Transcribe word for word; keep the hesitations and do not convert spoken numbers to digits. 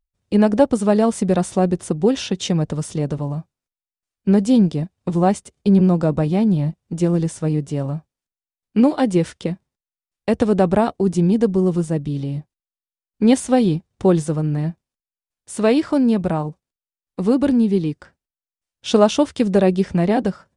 Иногда позволял себе расслабиться больше, чем этого следовало. Но деньги, власть и немного обаяния делали свое дело. Ну а девки? Этого добра у Демида было в изобилии. Не свои, пользованные. Своих он не брал. Выбор невелик. Шалашовки в дорогих нарядах